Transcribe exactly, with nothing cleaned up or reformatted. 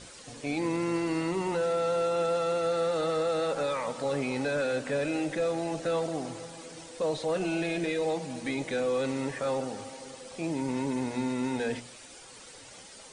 إنا أعطيناك الكوثر فصل لربك وانحر إن